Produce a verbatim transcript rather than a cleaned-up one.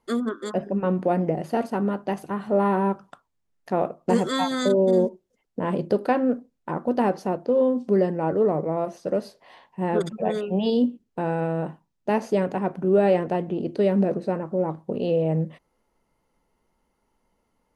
Mhm, tes mhm. kemampuan dasar sama tes akhlak. Kalau tahap satu. Mhm. Nah, itu kan aku tahap satu bulan lalu lolos. Terus eh, bulan Mhm. ini eh, tes yang tahap dua yang tadi itu yang barusan aku lakuin.